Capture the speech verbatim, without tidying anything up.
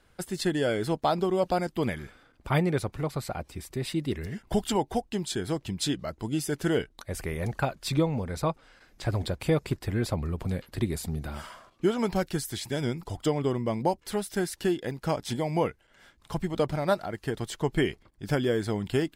파스티체리아에서 빤도르와 파네토네를, 바이닐에서 플럭서스 아티스트의 씨디를, 콕지버 콕김치에서 김치 맛보기 세트를, 에스케이엔카 직영몰에서 자동차 케어 키트를 선물로 보내드리겠습니다. 요즘은 팟캐스트 시대는 걱정을 도는 방법 트러스트 에스케이엔카 직영몰, 커피보다 편안한 아르케 더치커피, 이탈리아에서 온 케이크